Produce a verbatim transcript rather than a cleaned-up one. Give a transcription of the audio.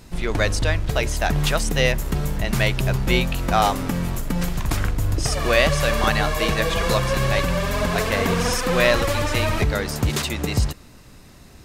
for your redstone, place that just there and make a big um, square, so mine out these extra blocks and make like a square looking thing that goes into this